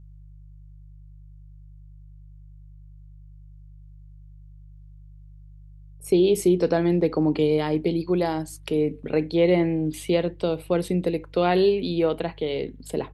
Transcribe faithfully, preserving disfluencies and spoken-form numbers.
Sí, sí, totalmente. Como que hay películas que requieren cierto esfuerzo intelectual y otras que se las